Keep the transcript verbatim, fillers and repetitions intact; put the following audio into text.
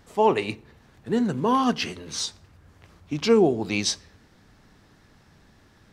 folly, and in the margins, he drew all these